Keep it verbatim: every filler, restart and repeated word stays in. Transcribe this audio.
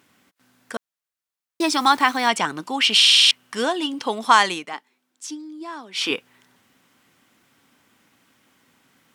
今天熊猫太后要讲的故事是格林童话里的金钥匙。